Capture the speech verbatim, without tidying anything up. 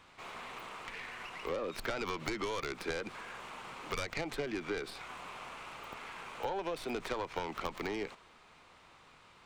Well, it's kind of a big order, Ted. But I can tell you this. All of us in the telephone company